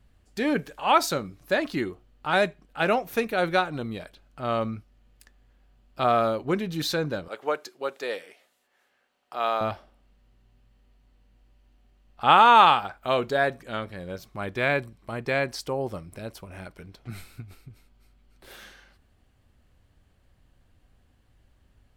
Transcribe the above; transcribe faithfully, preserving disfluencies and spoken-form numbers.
Dude, awesome. Thank you. I I don't think I've gotten them yet. Um, uh, when did you send them? Like what what day? Uh, ah, oh, Dad. Okay, that's my dad. My dad stole them. That's what happened.